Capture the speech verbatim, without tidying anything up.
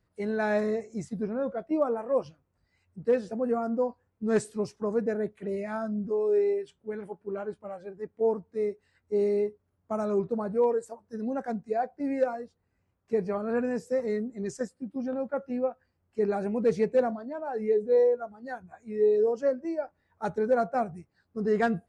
en la institución educativa La Rosa. Entonces estamos llevando nuestros profes de recreando, de escuelas populares para hacer deporte, eh, para el adulto mayor. Estamos, tenemos una cantidad de actividades que se van a hacer en, este, en, en esta institución educativa, que la hacemos de siete de la mañana a diez de la mañana y de doce del día a tres de la tarde, donde llegan